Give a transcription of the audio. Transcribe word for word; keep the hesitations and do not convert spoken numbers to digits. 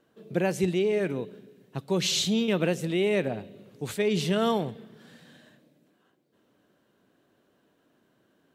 brasileiro, a coxinha brasileira, o feijão.